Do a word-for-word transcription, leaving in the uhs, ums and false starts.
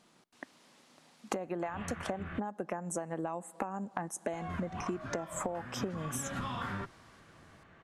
Der gelernte Klempner begann seine Laufbahn als Bandmitglied der Four Kings.